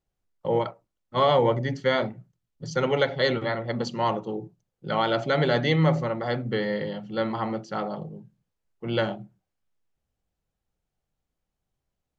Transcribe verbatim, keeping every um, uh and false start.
هو اه هو جديد فعلا، بس انا بقول لك حلو يعني، بحب اسمعه على طول. لو على الافلام القديمه فانا بحب افلام محمد سعد على طول كلها.